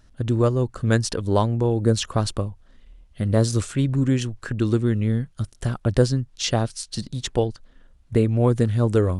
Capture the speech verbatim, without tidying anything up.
A duello commenced of longbow against crossbow, and as the freebooters could deliver near a, th a dozen shafts to each bolt, they more than held their own.